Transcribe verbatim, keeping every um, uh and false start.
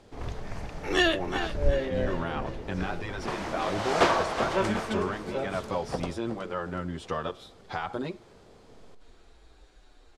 format year-round, and that data is invaluable, especially during the N F L season when there are no new startups happening.